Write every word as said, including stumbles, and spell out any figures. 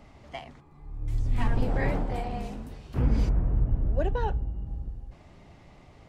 birthday. Happy birthday. What about